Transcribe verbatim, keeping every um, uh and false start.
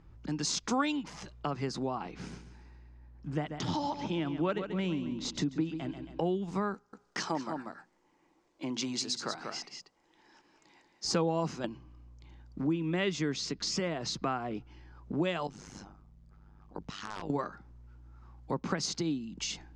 and the strength of his wife that taught him what it means to be an overcomer in Jesus Christ. So often, we measure success by wealth or power or prestige.